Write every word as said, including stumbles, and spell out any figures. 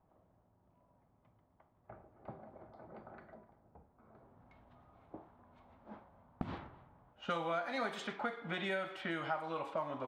So uh, anyway, just a quick video to have a little fun with the